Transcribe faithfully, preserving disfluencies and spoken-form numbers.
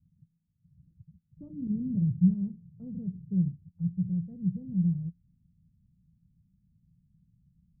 Són membres nats el rector, el secretari general